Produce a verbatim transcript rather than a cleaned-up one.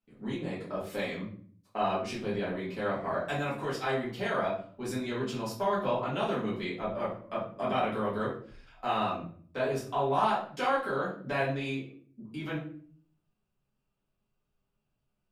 remake of Fame. Uh, she played the Irene Cara part. And then, of course, Irene Cara was in the original Sparkle, another movie uh, uh, uh, about a girl group um, that is a lot darker than the even...